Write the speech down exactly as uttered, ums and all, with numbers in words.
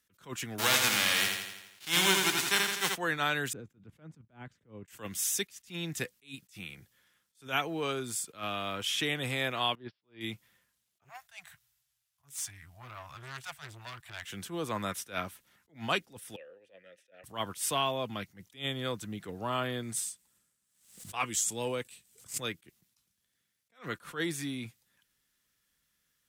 coaching resume. He was with the San Francisco forty-niners as the defensive backs coach from sixteen to eighteen. So that was uh, Shanahan, obviously. I don't think, let's see, what else? I mean, there's definitely some other connections. Who was on that staff? Mike LaFleur was on that staff. Robert Saleh, Mike McDaniel, D'Amico Ryans, Bobby Slowick. It's like kind of a crazy,